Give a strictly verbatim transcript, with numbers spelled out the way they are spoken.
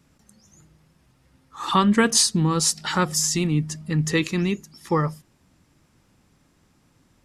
Hundreds must have seen it and taken it for a